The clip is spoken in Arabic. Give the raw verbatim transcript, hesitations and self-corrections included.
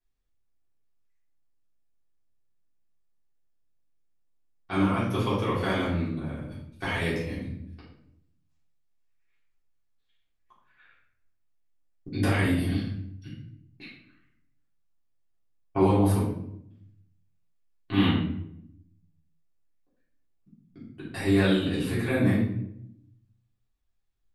انا قعدت فتره فعلا آه، في حياتي يعني. ده حقيقي. هو المفروض. امم هي ال- الفكره ان انت